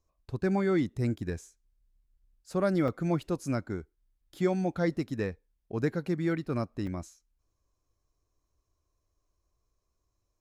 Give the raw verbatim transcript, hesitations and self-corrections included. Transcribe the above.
とても良い天気です。空には雲一つなく、気温も快適でお出かけ日和となっています。